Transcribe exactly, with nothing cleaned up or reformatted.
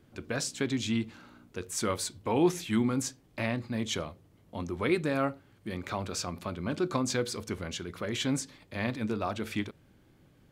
the best strategy that serves both humans and nature. On the way there, we encounter some fundamental concepts of differential equations and in the larger field